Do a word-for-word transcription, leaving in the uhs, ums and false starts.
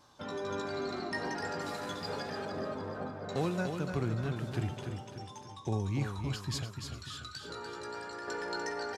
Όλα τα πρωινά του Τρίτου. Ο ήχος της Αφίσας.